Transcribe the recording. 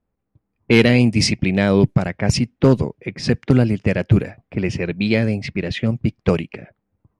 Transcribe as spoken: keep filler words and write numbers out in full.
Era indisciplinado para casi todo excepto la literatura, que le servía de inspiración pictórica.